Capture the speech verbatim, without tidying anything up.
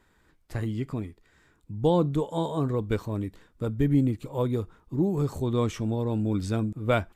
تهیه کنید. با دعا آن را بخوانید و ببینید که آیا روح خدا شما را ملزم و